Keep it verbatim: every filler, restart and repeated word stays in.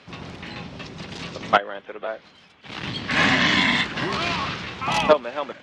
Somebody ran to the back. Helmet, helmet.